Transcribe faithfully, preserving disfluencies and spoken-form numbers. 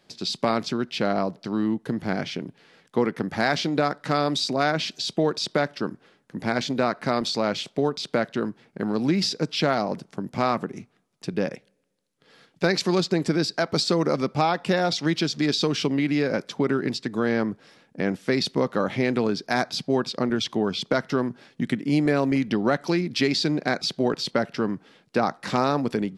to sponsor a child through Compassion. Go to compassion.com slash sports spectrum, compassion.com slash sports spectrum, and release a child from poverty today. Thanks for listening to this episode of the podcast. Reach us via social media at Twitter, Instagram, and Facebook. Our handle is at sports underscore spectrum. You can email me directly, Jason at sports spectrum dot com, with any